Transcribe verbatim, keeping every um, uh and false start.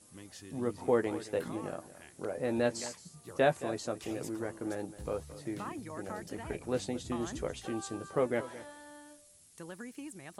recordings that you know. Right. And that's definitely something that we recommend both to you know, the critical listening students, to our students in the program. Delivery fees may apply.